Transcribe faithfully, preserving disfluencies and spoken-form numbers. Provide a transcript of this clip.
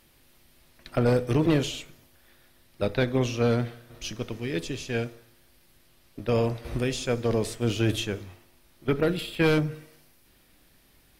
ale również dlatego, że przygotowujecie się do wejścia w dorosłe życie. Wybraliście